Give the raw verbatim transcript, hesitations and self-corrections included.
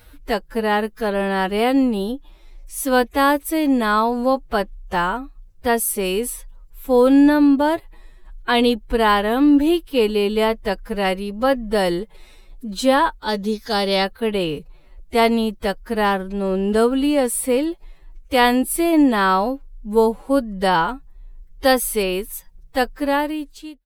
तक्रार करणाऱ्यांनी स्वतःचे नाव व पत्ता तसेच फोन नंबर आणि प्रारंभी केलेल्या तक्रारीबद्दल ज्या अधिकाऱ्याकडे त्यांनी तक्रार नोंदवली असेल त्यांचे नाव व हुद्दा तसेच तक्रारीची